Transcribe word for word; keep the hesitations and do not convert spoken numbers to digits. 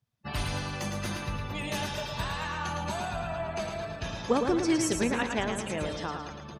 Welcome to Sabrina Artel's Trailer Talk.